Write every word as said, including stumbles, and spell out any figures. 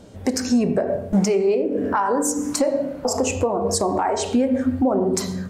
Betrieb. D als T ausgesprochen. Zum Beispiel Mund.